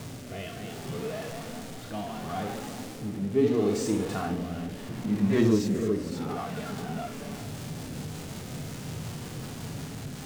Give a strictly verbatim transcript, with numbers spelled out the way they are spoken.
Bam, look at that. It's gone, right? You can visually see the timeline. You can visually see the frequency drop down to nothing.